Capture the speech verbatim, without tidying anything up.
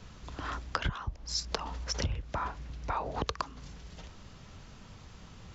крал сто стрельба по уткам.